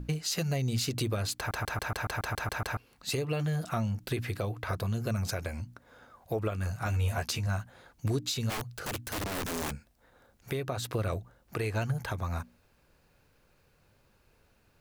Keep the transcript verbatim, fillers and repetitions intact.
चेन्नाइनि सिटी बास जेब्लानो आं ट्रेफिकआव थाद'नो गोनां जादों अब्लानो आंनि आथिङा बुट सिङाव थोर थोर मावदोंमोन। बे बासफोराव ब्रेकआनो थाबाङा।